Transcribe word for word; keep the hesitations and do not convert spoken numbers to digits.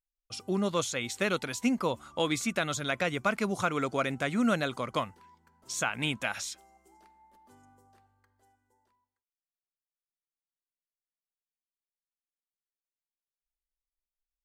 uno dos seis cero tres cinco o visítanos en la calle Parque Bujaruelo cuarenta y uno en Alcorcón. Sanitas.